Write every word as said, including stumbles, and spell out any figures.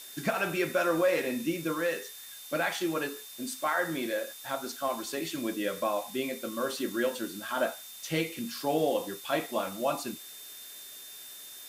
There's got to be a better way, and indeed there is. But actually what it inspired me to have this conversation with you about being at the mercy of realtors and how to take control of your pipeline once and